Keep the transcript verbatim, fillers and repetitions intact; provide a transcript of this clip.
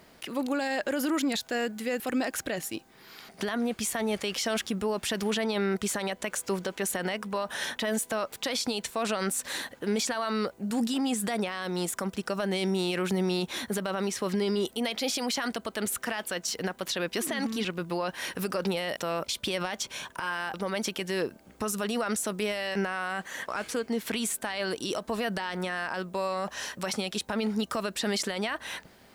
W ogóle rozróżniasz te dwie formy ekspresji? Dla mnie pisanie tej książki było przedłużeniem pisania tekstów do piosenek, bo często wcześniej tworząc myślałam długimi zdaniami, skomplikowanymi, różnymi zabawami słownymi i najczęściej musiałam to potem skracać na potrzeby piosenki, mm. żeby było wygodnie to śpiewać, a w momencie, kiedy pozwoliłam sobie na absolutny freestyle i opowiadania albo właśnie jakieś pamiętnikowe przemyślenia,